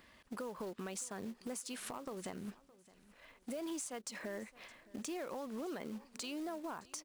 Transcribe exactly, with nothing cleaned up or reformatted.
Go home, my son, lest you follow them." Then he said to her, "Dear old woman, do you know what?